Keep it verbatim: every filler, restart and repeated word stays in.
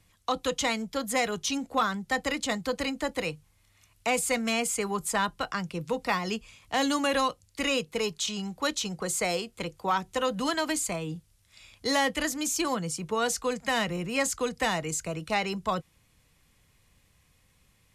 ottocento zero cinquanta trecentotrentatré. Sms e WhatsApp, anche vocali, al numero tre tre cinque cinque sei tre quattro due nove sei. La trasmissione si può ascoltare, riascoltare e scaricare in podcast